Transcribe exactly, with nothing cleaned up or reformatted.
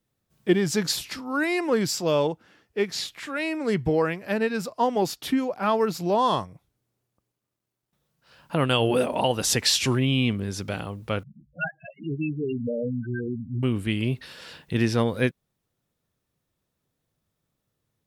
It is extremely slow, extremely boring, and it is almost two hours long. I don't know what all this extreme is about, but it is a longer movie. It is it.